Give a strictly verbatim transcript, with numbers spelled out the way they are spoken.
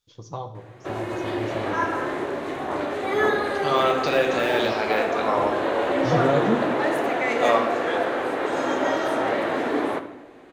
مش صعبة، صعبة صعبة صعبة. اه انا ابتدى يتهيألي حاجات انا عارف. دلوقتي. اه